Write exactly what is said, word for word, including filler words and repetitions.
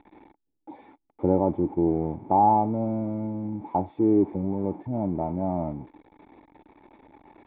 그래가지고 나는 다시 동물로 태어난다면